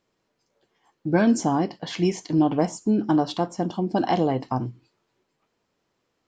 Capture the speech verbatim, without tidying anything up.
Burnside schließt im Nordwesten an das Stadtzentrum von Adelaide an.